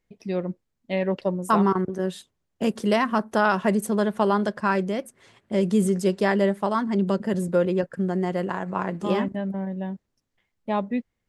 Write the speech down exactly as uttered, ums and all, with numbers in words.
ekliyorum e, rotamıza. Tamamdır. Ekle. Hatta haritaları falan da kaydet. E, gezilecek yerlere falan hani bakarız böyle yakında nereler var diye. Aynen öyle. Ya büyük